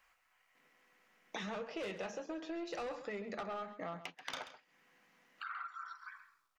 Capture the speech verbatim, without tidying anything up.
Ah, okay, das ist natürlich aufregend, aber ja.